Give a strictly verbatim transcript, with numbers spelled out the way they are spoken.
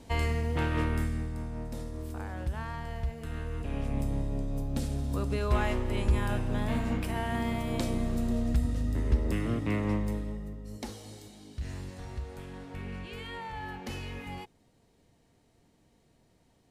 We'll be wiping out mankind.